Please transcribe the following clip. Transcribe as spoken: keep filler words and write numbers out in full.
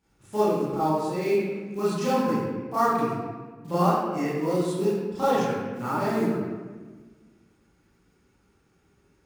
Photo the Palisade was jumping, barking, but it was with pleasure, not anger.